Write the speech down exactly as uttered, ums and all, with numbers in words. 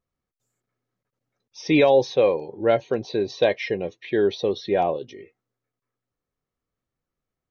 See also References section of Pure Sociology.